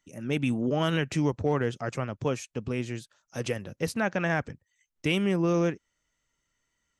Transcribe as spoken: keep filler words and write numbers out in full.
and maybe one or two reporters are trying to push the Blazers' agenda. It's not going to happen. Damian Lillard